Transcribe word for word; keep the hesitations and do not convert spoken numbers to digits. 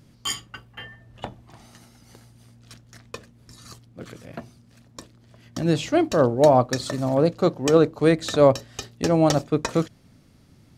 Look at that. And the shrimp are raw because, you know, they cook really quick, so you don't want to put cooked.